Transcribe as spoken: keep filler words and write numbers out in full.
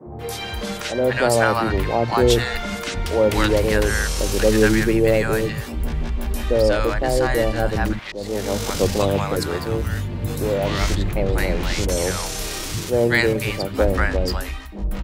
I know it's, I know not, it's not a lot of people watch, watch it, or the, or the other, other like the W W E video, video I did. So, so I decided to have a schedule once the Pokemon Let's Play's over, where I'm just playing, like, you know, random games with my friends, like